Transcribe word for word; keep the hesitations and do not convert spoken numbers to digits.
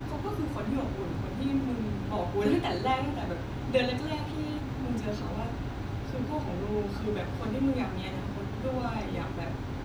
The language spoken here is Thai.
เขาก็คือคนที่อบอุ่นคนที่มึงบอกกูตั้งแต่แรกตั้งแต่แบบเดือนแรกๆที่มึงเจอเขาว่าคือพ่อของลูกคือแบบคนที่มึงอยากมีอนาคตด้วยอยากแบบ